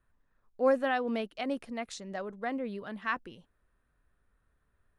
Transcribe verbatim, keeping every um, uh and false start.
or that I will make any connection that would render you unhappy.